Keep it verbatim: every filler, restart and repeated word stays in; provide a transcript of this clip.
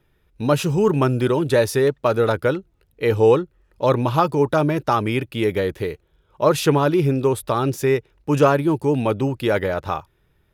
مشہور مندروں جیسے پدرکل، ایہول اور مہاکوٹہ میں تعمیر کیے گئے تھے اور شمالی ہندوستان سے پجاریوں کو مدعو کیا گیا تھا۔